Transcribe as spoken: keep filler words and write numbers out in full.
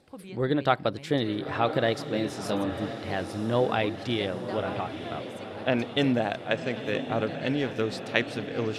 We're going to talk about the Trinity. How could I explain this to someone who has no idea what I'm talking about? And in that, I think that out of any of those types of illustrations,